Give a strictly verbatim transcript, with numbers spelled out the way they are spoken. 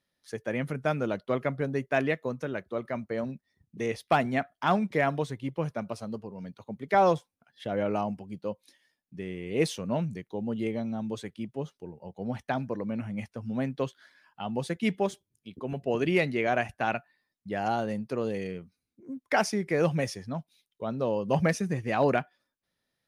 se estaría enfrentando el actual campeón de Italia contra el actual campeón de España, aunque ambos equipos están pasando por momentos complicados. Ya había hablado un poquito de eso, ¿no? De cómo llegan ambos equipos, por, o cómo están por lo menos en estos momentos ambos equipos, y cómo podrían llegar a estar ya dentro de casi que dos meses, ¿no? Cuando dos meses desde ahora,